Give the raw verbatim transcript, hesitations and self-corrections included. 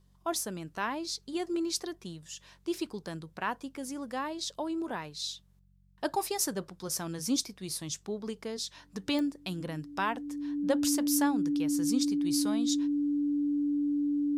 orçamentais e administrativos, dificultando práticas ilegais ou imorais. A confiança da população nas instituições públicas depende, em grande parte, da percepção de que essas instituições